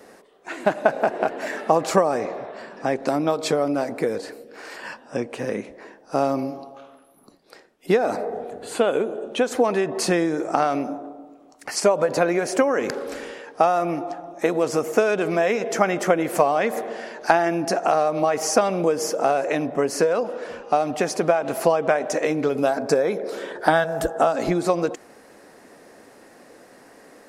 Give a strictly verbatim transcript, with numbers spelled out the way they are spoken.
I'll try. I, I'm not sure I'm that good. Okay. Um, yeah. So, just wanted to um, start by telling you a story. Um, it was the third of May, twenty twenty-five, and uh, my son was uh, in Brazil, um, just about to fly back to England that day, and uh, he was on the